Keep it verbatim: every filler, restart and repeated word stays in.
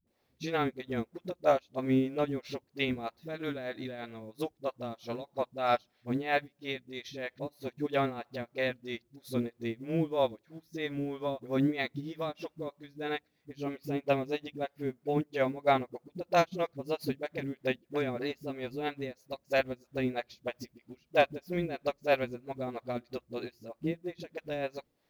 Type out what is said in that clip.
Csináljunk egy olyan kutatást, ami nagyon sok témát felölel, ilyen az oktatás, a lakhatás, a nyelvi kérdések, az, hogy hogyan látják Erdélyt huszonöt év múlva, vagy húsz év múlva, vagy milyen kihívásokkal küzdenek, és ami szerintem az egyik legfőbb pontja magának a kutatásnak, az az, hogy bekerült egy olyan rész, ami az o em dé es tagszervezeteinek specifikus. Tehát ezt minden tagszervezet magának állította össze a kérdéseket ehhez a